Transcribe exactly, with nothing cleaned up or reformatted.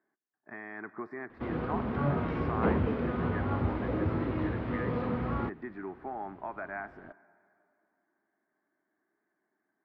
And of course, the N F T is not just a signed certificate of authenticity and a creation in a digital form of that asset.